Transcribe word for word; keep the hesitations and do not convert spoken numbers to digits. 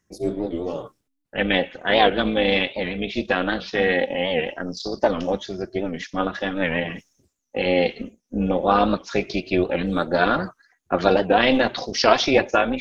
זה מדהימה. אמת, היה גם מישהי טענה שאנסו אותה, למרות שזה כאילו נשמע לכם נורא מצחיק, כי כאילו אין מגע, אבל עדיין התחושה שהיא יצאה